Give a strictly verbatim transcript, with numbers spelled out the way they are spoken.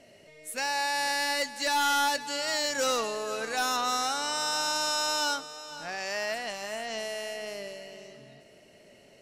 सज्जाद रो रहा है,